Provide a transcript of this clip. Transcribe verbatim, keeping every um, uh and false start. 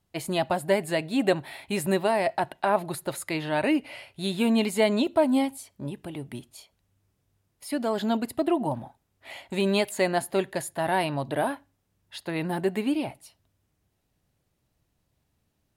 Не опоздать за гидом, изнывая от августовской жары, ее нельзя ни понять, ни полюбить. Все должно быть по-другому. Венеция настолько стара и мудра, что ей надо доверять.